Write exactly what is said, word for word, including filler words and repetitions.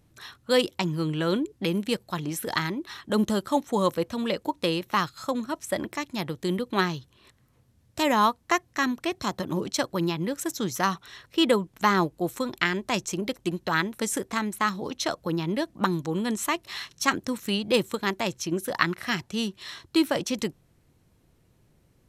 gây ảnh hưởng lớn đến việc quản lý dự án, đồng thời không phù hợp với thông lệ quốc tế và không hấp dẫn các nhà đầu tư nước ngoài. Theo đó, các cam kết thỏa thuận hỗ trợ của nhà nước rất rủi ro khi đầu vào của phương án tài chính được tính toán với sự tham gia hỗ trợ của nhà nước bằng vốn ngân sách, trạm thu phí để phương án tài chính dự án khả thi. Tuy vậy, trên thực